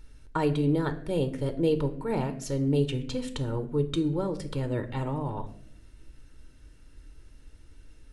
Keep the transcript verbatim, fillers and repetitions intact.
I do not think that Mabel Grex and Major Tifto would do well together at all.